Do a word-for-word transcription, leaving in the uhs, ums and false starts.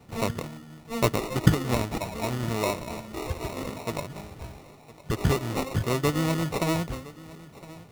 Hold on. Hold on. The curtain's on. Hold on. The curtain. Does everyone inside?